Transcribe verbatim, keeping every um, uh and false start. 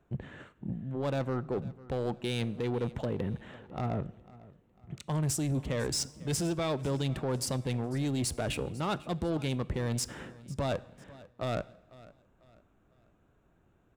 whatever bowl game they would have played in. Uh, honestly, who cares? This is about building towards something really special. Not a bowl game appearance, but uh,